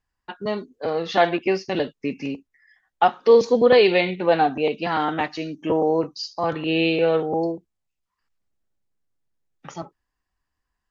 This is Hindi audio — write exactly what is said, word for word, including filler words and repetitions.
अपने अ, शादी के उसमें लगती थी। अब तो उसको पूरा इवेंट बना दिया है कि हाँ मैचिंग क्लोथ्स और ये और वो सब।